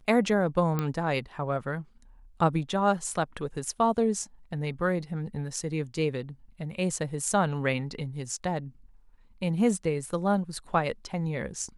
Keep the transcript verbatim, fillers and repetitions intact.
Ere Jeroboam died, however, Abijah slept with his fathers, and they buried him in the city of David, and Asa his son reigned in his stead. In his days the land was quiet ten years.